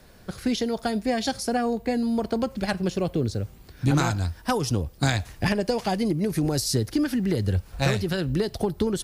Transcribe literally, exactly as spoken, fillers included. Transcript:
تخفيش انه قائم فيها شخص راهو كان مرتبط بحركه مشروع تونس راهو. بمعنى هو شنو؟ اه. احنا تو قاعدين نبنيو في مؤسسات كيما في البلاد راه. اه. انت في البلاد تقول تونس